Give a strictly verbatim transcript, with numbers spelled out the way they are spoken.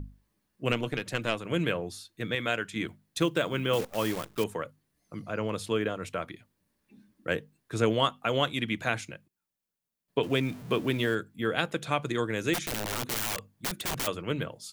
when I'm looking at ten thousand windmills, it may matter to you. Tilt that windmill all you want. Go for it. I'm, I don't want to slow you down or stop you, right? Because I want I want you to be passionate. But when but when you're you're at the top of the organization, you have ten thousand windmills.